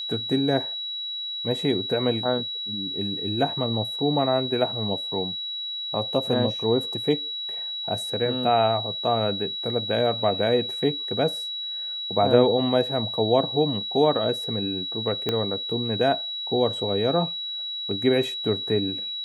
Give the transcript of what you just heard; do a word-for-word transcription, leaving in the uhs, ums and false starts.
تورتيلا. ماشي، وتعمل حلو. ال- اللحمة المفرومة. أنا عندي لحمة مفرومة، حطها في ماشي. الميكروويف تفك على السريع مم. بتاعها. حطها د- تلات دقايق أربع دقايق تفك بس. وبعدها حلو. أقوم ماشي مكورهم كور. أقسم الربع كيلو ولا التمن ده كور صغيرة. وتجيب عيش التورتيلا